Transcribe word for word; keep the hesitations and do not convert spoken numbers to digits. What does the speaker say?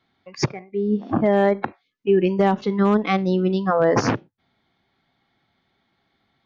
It can be heard during the afternoon and evening hours.